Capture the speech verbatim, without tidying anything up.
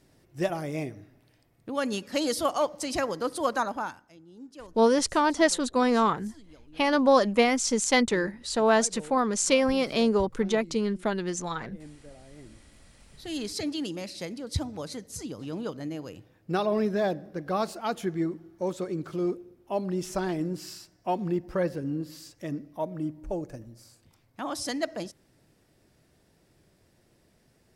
that I am. While this contest was going on, Hannibal advanced his center so as to form a salient angle projecting in front of his line. Not only that, the God's attribute also include omniscience, omnipresence, and omnipotence.